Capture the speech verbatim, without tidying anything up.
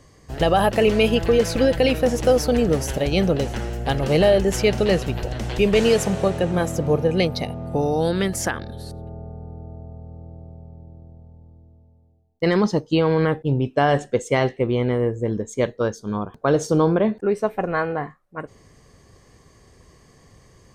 La Baja Cali, México y el sur de Califas, Estados Unidos, trayéndoles la novela del desierto lésbico. Bienvenidos a un podcast más de Borderline Chat. Comenzamos. Tenemos aquí a una invitada especial que viene desde el desierto de Sonora. ¿Cuál es su nombre? Luisa Fernanda Martínez.